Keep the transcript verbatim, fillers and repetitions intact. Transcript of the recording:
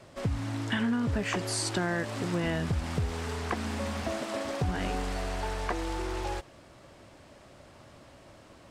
I don't know if I should start with like